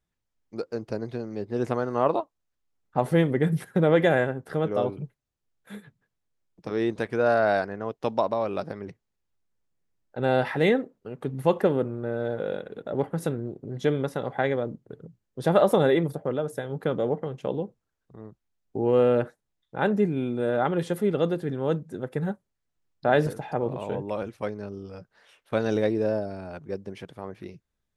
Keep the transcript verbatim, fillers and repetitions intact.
لا انت انت من اتنين ل تمانية النهارده؟ حرفيا بجد انا باجي اتخمت على لول. طول. طب ايه انت كده يعني ناوي تطبق بقى ولا هتعمل ايه؟ انا حاليا كنت بفكر ان آه، اروح مثلا جيم مثلا او حاجه بعد. مش عارف اصلا هلاقيه مفتوح ولا لا، بس يعني ممكن ابقى اروحه ان شاء الله. مم. وعندي العمل الشفوي لغايه دلوقتي بالمواد راكنها، فعايز ده افتحها برضه اه شويه. والله الفاينل الفاينل اللي جاي ده بجد مش عارف اعمل فيه ايه.